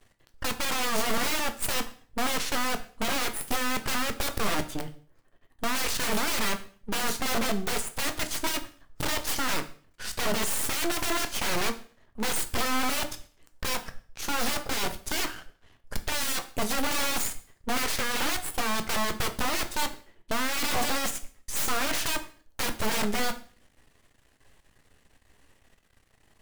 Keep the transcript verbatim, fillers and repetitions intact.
которые являются нашими родственниками по плоти. Наша вера должна быть достаточно прочна, чтобы с самого начала воспринимать как чужаков тех, кто, являясь нашими родственниками по плоти, не родились свыше от воды.